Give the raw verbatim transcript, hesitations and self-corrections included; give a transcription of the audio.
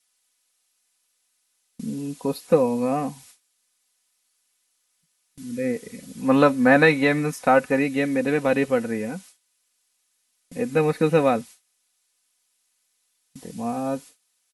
हम्म, कुछ तो होगा। अरे मतलब मैंने गेम स्टार्ट करी, गेम मेरे पे भारी पड़ रही है। इतना मुश्किल सवाल। दिमाग।